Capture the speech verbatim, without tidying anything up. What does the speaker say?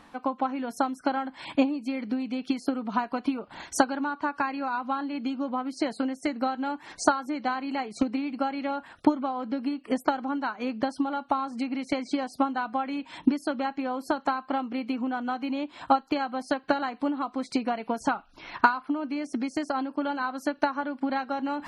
को पहिलो संस्करण यही जेठ दुईदेखि शुरू भएको थियो। सगरमाथा कार्य आह्वानले दिगो भविष्य सुनिश्चित गर्न साझेदारीलाई सुदृढ गरेर पूर्व औद्योगिक स्तरभन्दा एक दशमलव पाँच डिग्री सेल्सियस भन्दा बढ़ी विश्वव्यापी औसत तापक्रम वृद्धि हुन नदिने अत्यावश्यकतालाई पुनः पुष्टि गरेको छ। आफ्नो देश विशेष अनुकूलन आवश्यकताहरू पूरा गर्न